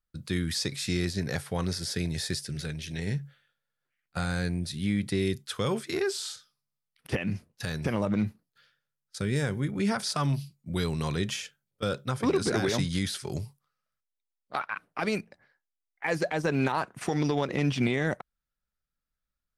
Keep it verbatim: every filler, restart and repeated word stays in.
do six years in F one as a senior systems engineer. And you did twelve years? ten. ten. ten, eleven. So, yeah, we, we have some wheel knowledge, but nothing that's actually useful. I, I mean, as as a not Formula One engineer,